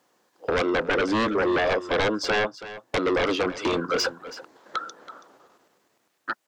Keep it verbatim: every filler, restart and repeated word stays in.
ولا البرازيل ولا فرنسا ولا الأرجنتين مثلا.